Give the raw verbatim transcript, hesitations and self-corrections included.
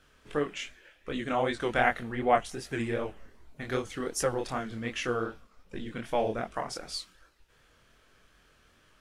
approach, but you can always go back and rewatch this video and go through it several times and make sure that you can follow that process.